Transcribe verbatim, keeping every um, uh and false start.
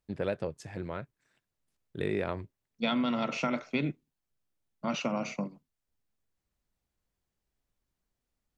ثلاثة وتسحل معاه؟ ليه يا عم؟ يا عم انا هرشح لك فيلم عشرة على عشرة والله.